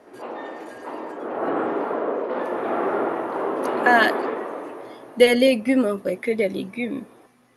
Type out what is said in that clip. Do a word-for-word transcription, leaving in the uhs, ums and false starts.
Ah, des légumes en vrai, que des légumes.